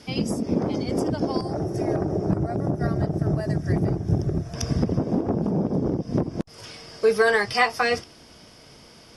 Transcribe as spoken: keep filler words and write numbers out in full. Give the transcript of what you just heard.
Case and into the hole through a rubber grommet for weatherproofing. We've run our cat five